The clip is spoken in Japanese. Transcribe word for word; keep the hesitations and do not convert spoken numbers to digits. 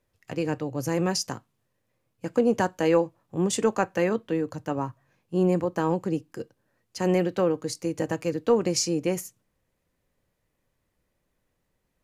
ありがとうございました。役に立ったよ、面白かったよという方は、いいねボタンをクリック、チャンネル登録していただけると嬉しいです。